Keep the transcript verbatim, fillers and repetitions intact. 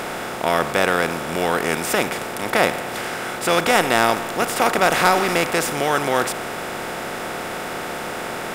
are better and more in sync. Okay, so again now, let's talk about how we make this more and more expensive.